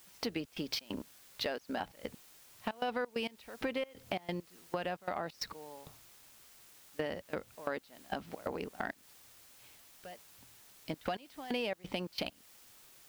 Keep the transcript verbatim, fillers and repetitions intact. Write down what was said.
to be teaching Joe's method. However we interpret it and whatever our school, the origin of where we learned. But in twenty twenty, everything changed.